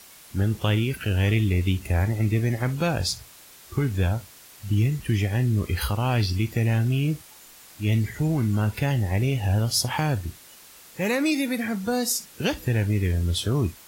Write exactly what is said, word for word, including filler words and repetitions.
من طريق غير الذي كان عند ابن عباس. كل ذا بينتج عنه إخراج لتلاميذ ينحون ما كان عليه هذا الصحابي. تلاميذ ابن عباس غير تلاميذ ابن مسعود،